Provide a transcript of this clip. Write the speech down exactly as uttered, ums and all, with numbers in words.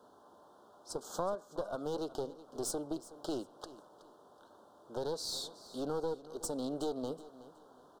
So for the American, this will be Kate. Whereas, you know that it's an Indian name.